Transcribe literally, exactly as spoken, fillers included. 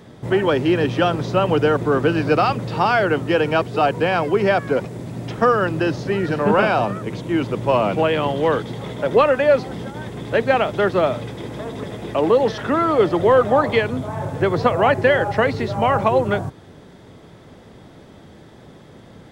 Speedway, he and his young son were there for a visit. He said, I'm tired of getting upside down. We have to turn this season around. Excuse the pun. Play on words. And what it is, they've got a, there's a, a little screw is the word we're getting. There was something right there. Tracy Smart holding it.